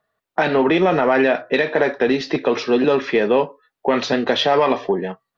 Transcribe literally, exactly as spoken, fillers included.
En obrir la navalla era característic el soroll del fiador quan s'encaixava la fulla.